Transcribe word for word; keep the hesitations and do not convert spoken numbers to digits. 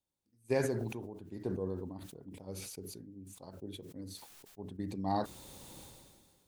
sehr, sehr gute rote Beete-Burger gemacht werden. Klar, es ist jetzt irgendwie fragwürdig, ob man jetzt rote Beete mag.